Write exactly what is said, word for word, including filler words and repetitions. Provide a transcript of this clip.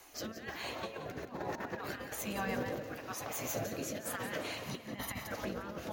Sí, obviamente, porque cosas que sí se quisiera saber en el sector privado.